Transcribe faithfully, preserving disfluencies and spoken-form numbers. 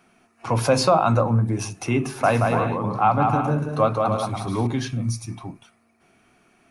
Professor an der Universität Freiburg und arbeitete dort am Psychologischen Institut.